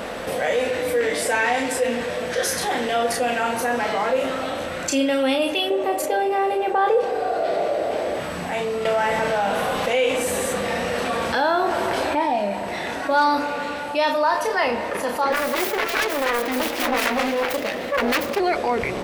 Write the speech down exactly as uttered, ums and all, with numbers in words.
right, for science and just to know what's going on inside my body. Do you know anything that's going on in your body? I know I have a face. Okay. Well, you have a lot to learn, so follow the muscular organ.